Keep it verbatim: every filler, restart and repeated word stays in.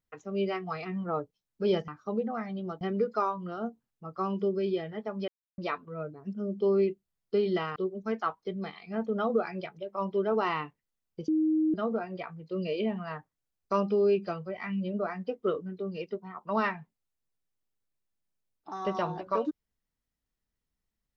xong đi ra ngoài ăn rồi, bây giờ Thà không biết nấu ăn nhưng mà thêm đứa con nữa, mà con tôi bây giờ nó trong giai đoạn dặm rồi. Bản thân tôi tuy là tôi cũng phải tập trên mạng á, tôi nấu đồ ăn dặm cho con tôi đó bà, thì nấu đồ ăn dặm thì tôi nghĩ rằng là con tôi cần phải ăn những đồ ăn chất lượng, nên tôi nghĩ tôi phải học nấu ăn cho chồng cho Ờ, con. đúng